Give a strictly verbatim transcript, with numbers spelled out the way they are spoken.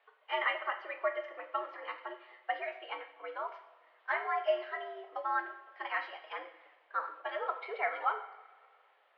And I forgot to record this because my phone was starting to act funny. But here's the end result. I'm like a honey blonde kind of ashy at the end. Um, but it doesn't look too terribly blonde.